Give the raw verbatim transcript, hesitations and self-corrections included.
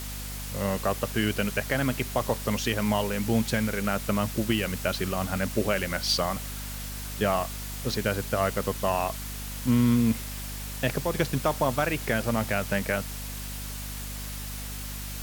kautta pyytänyt, ehkä enemmänkin pakottanut siihen malliin Boone Jennerin näyttämään kuvia, mitä sillä on hänen puhelimessaan. Ja sitä sitten aika tota, mm, ehkä podcastin tapaan värikkään sanakäänteen